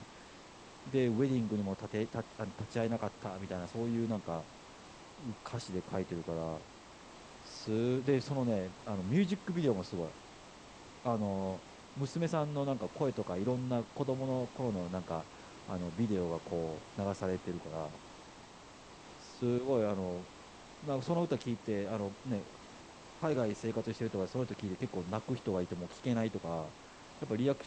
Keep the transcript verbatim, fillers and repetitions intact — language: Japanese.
で、ウェディングにも立て、立立ち会えなかったみたいな、そういうなんか歌詞で書いてるから、すで、そのね、あのミュージックビデオもすごい。あの、娘さんのなんか声とかいろんな子供の頃のなんか、あのビデオがこう流されてるから、すごいあの、なんかその歌聞いて、あのね、海外生活してる人がその歌聞いて結構泣く人がいても聞けないとか、やっぱリアク